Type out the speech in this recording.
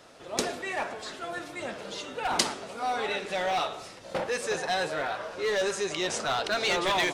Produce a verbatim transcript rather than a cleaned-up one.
אתה לא מבין, אתה פשוט לא מבין, אתה משוגע. Sorry to interrupt. This is Ezra. Here, this is Yitzchak. Let me introduce